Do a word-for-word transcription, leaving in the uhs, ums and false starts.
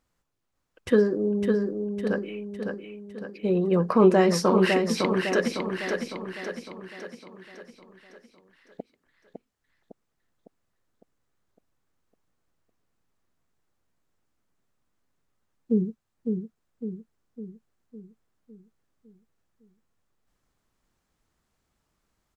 就是就是对对对，可以有空再搜寻一下，对对对对。嗯嗯嗯嗯嗯嗯嗯。